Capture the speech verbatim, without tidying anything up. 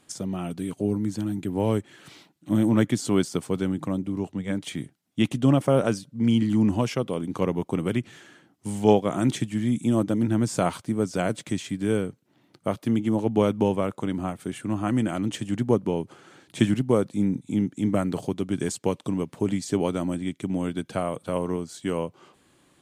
مثلا مردای قور میزنن که وای اونایی که سوء استفاده میکنن دروغ میگن چی. یکی دو نفر از میلیون ها شاید این کارو بکنه، ولی واقعا چجوری این آدم این همه سختی و زجر کشیده، وقتی میگیم آقا باید باور کنیم حرفشون، همین الان چجوری باید با چجوری باید این این این بنده خدا بیاد اثبات کنه به پلیس یا آدمای دیگه که مورد تعارض یا